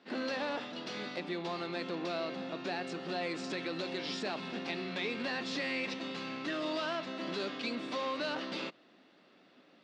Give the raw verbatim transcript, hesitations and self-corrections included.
If you wanna make the world a better place, take a look at yourself and make that change. No, I'm looking for the